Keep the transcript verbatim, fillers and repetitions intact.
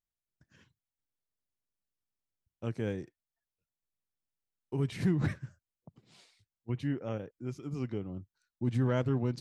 Okay. Would you would you uh this this is a good one. Would you rather win